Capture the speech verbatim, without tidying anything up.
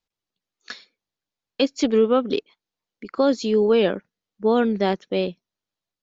It's probably because you were born that way.